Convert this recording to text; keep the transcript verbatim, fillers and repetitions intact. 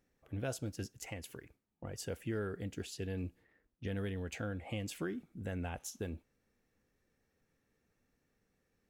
investments is it's hands-free, right? So if you're interested in generating return hands-free, then that's then